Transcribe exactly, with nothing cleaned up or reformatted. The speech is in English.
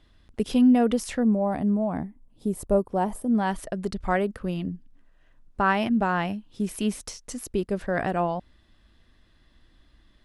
The king noticed her more and more. He spoke less and less of the departed queen. By and by he ceased to speak of her at all.